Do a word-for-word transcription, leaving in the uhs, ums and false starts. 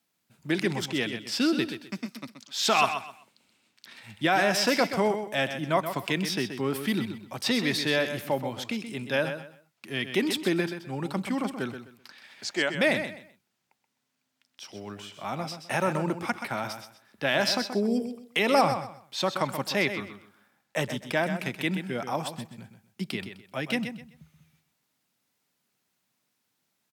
hvilket måske er lidt tidligt. Så jeg er sikker på, at I nok får genset både film og tv-serier. I får måske endda øh, genspillet nogle computerspil. Men, Troels og Anders, er der nogle podcast, der er så gode eller så komfortable, at I gerne kan genhøre afsnittene igen og igen?